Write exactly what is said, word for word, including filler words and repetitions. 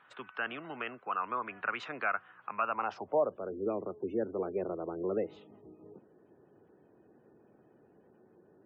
dubte ni un moment quan el meu amic Ravi Shankar em va demanar suport per ajudar els refugiats de la guerra de Bangladesh.